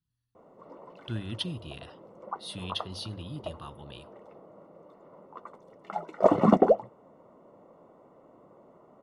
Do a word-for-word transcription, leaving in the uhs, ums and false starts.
对于这点，许一晨心里一点把握没有。